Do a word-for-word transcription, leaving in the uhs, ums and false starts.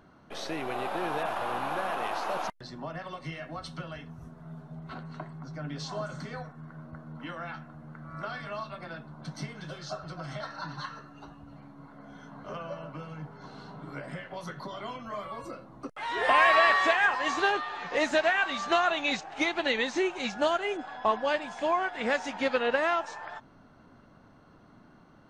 You see, when you do that, I mean, that is... That's... You might have a look here. Watch Billy. There's going to be a slight appeal. You're out. No, you're not. I'm going to pretend to do something to my hat. Oh, Billy. The hat wasn't quite on right, was it? Oh, that's out, isn't it? Is it out? He's nodding. He's given him, is he? He's nodding. I'm waiting for it. Has he given it out?